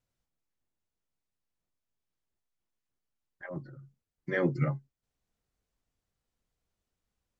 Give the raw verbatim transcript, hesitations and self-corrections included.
Neutro. Neutro.